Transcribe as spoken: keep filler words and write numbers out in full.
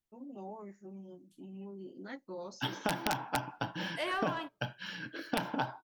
um nojo, um, um negócio assim. Eu